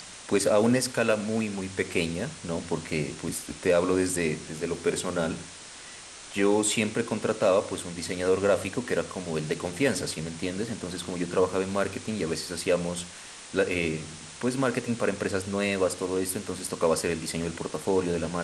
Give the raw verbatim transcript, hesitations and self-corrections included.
Pues a una escala muy, muy pequeña, ¿no? Porque pues te hablo desde, desde lo personal. Yo siempre contrataba pues un diseñador gráfico que era como el de confianza, ¿sí me entiendes? Entonces como yo trabajaba en marketing y a veces hacíamos la- eh, pues marketing para empresas nuevas, todo esto, entonces tocaba hacer el diseño del portafolio, de la marca